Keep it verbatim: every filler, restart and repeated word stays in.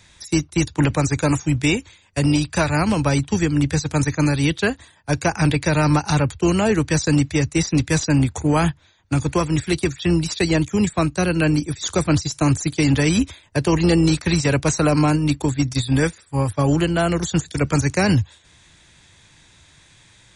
sy tetim-bolam-panjakana foibe ny karama mba hitovy amin'ny mpiasam-panjakana rehetra ka andray karama ara-potoana ireo mpiasan'ny P A T sy ny mpiasan'ny Croix. Nankatoavin'ny filekevitry ny minisitra ihany koa ny fantarana ny fisokafan'ny sistantsika indray taorian'ny krizy ara-pahasalaman'ny covid dix-neuf vahaolana narosin'ny fitondram-panjakana.